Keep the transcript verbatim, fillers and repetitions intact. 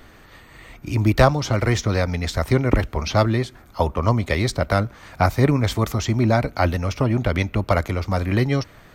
Invitamos al resto de administraciones responsables, autonómica y estatal, a hacer un esfuerzo similar al de nuestro ayuntamiento para que los madrileños